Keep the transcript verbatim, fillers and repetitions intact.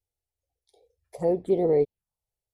Code generation